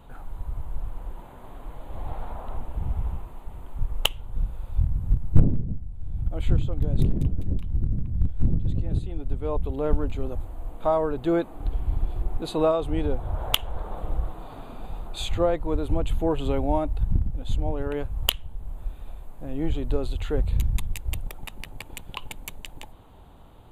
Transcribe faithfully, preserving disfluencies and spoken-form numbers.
I'm sure some guys can't. Just can't seem to develop the leverage or the power to do it. This allows me to strike with as much force as I want in a small area, and it usually does the trick.